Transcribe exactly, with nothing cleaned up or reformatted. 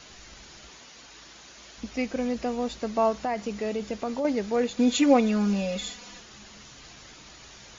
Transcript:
Ты кроме того, что болтать и говорить о погоде, больше ничего не умеешь.